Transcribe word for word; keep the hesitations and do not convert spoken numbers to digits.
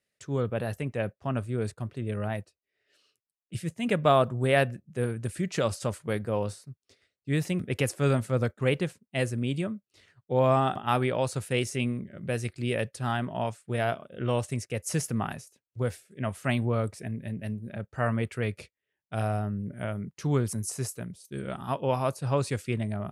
tool, but I think the point of view is completely right. If you think about where the, the future of software goes, do you think it gets further and further creative as a medium? Or are we also facing basically a time of where a lot of things get systemized with, you know, frameworks and, and, and uh, parametric um, um, tools and systems? How, or how's, how's your feeling